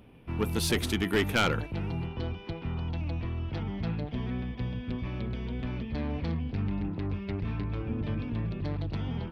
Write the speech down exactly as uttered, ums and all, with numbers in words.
with the sixty degree cutter.